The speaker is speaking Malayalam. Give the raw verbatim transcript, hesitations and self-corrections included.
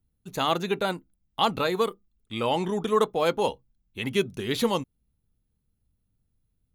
ചാർജ് കിട്ടാൻ ആ ഡ്രൈവർ ലോങ്ങ് റൂട്ടിലൂടെ പോയപ്പോ എനിക്ക് ദേഷ്യം വന്നു.